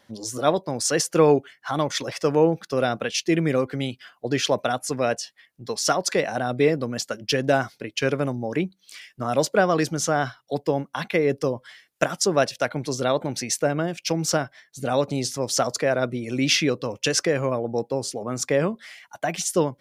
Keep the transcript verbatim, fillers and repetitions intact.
so zdravotnou sestrou Hanou Šlechtovou, ktorá pred štyrmi rokmi odišla pracovať do Saudskej Arábie, do mesta Džeda pri Červenom mori. No a rozprávali sme sa o tom, aké je to pracovať v takomto zdravotnom systéme, v čom sa zdravotníctvo v Saudskej Arábii líši od toho českého alebo od toho slovenského a takisto